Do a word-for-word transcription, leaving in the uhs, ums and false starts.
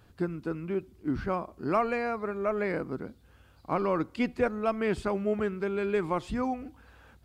cântându așa, la lèvre, la lèvre. Alors, quitter la messe au moment de l'elevació,